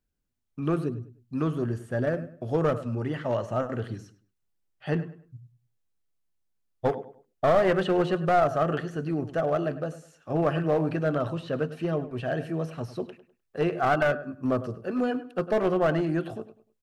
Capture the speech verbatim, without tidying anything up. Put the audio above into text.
نزل نزل السلام، غرف مريحة وأسعار رخيصة. حلو. هو اه يا باشا، هو شاف بقى اسعار رخيصه دي وبتاع وقال لك بس هو حلو قوي كده، انا هخش ابات فيها ومش عارف ايه واصحى الصبح ايه على ما تط... المهم اضطر طبعا ايه يدخل.